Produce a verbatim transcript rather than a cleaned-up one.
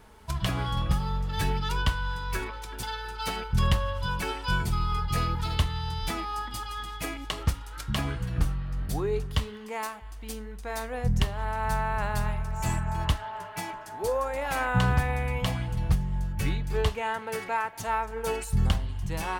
Waking up in paradise. Oh yeah. People gamble but I've lost my time.